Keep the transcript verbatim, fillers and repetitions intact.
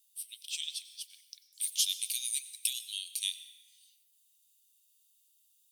from an opportunity perspective. Actually, because I think the gilt market